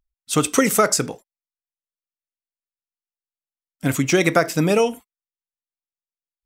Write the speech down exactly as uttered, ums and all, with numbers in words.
So it's pretty flexible. And if we drag it back to the middle,